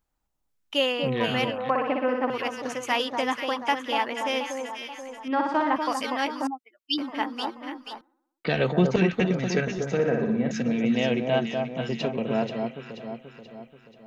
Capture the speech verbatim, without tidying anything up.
que comer, por ejemplo, esa hamburguesa. Entonces ahí te das cuenta que a veces no son las cosas, no es como te lo pintan, ¿no? Claro, justo ahorita que mencionas esto de la comida, se me viene ahorita, me has hecho acordar